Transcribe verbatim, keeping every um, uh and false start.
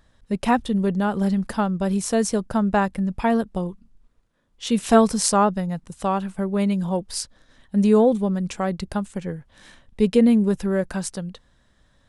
The captain would not let him come, but he says he'll come back in the pilot boat." She fell to sobbing at the thought of her waning hopes, and the old woman tried to comfort her, beginning with her accustomed,